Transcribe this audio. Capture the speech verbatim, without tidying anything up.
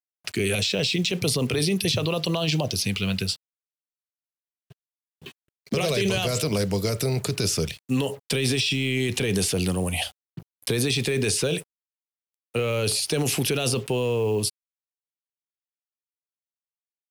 că e așa și începe să-mi prezinte și a durat un an jumate să implementez. Da, l-ai, băgat, l-ai băgat în câte săli? Nu, treizeci și trei de săli în România. treizeci și trei de săli. Sistemul funcționează pe